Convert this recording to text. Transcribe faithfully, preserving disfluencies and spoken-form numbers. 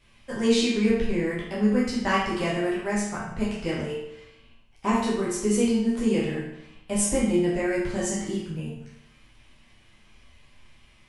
Presently she reappeared, and we went to dine together at a restaurant in Piccadilly, afterwards visiting the theatre and spending a very pleasant evening.